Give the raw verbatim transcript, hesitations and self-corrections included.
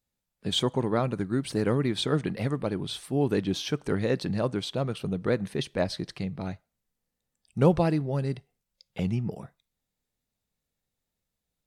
They circled around to the groups they had already served, and everybody was full. They just shook their heads and held their stomachs when the bread and fish baskets came by. Nobody wanted any more.